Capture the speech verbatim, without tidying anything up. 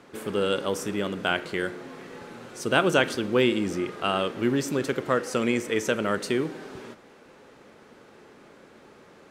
for the L C D on the back here. So that was actually way easy. Uh, we recently took apart Sony's A seven R two.